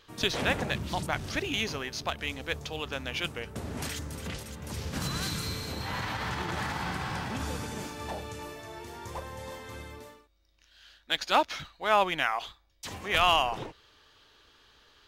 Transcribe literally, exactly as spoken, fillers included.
Seriously, they can knock back pretty easily despite being a bit taller than they should be. Next up, where are we now? We are